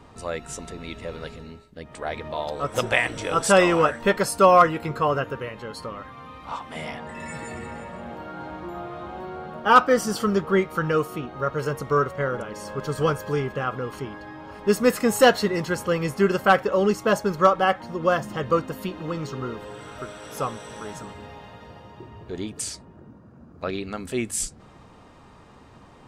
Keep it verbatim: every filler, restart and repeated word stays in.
It's like something that you'd have like in like Dragon Ball, like the Banjo I'll tell star. you what, pick a star, you can call that the Banjo Star. Oh man. Apis is from the Greek for no feet, represents a bird of paradise, which was once believed to have no feet. This misconception, interestingly, is due to the fact that only specimens brought back to the West had both the feet and wings removed, for some reason. Good eats. Like eating them feets.